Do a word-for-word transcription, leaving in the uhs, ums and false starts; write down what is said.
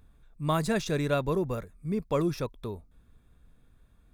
माझ्या शरीराबरोबर मी पळू शकतो.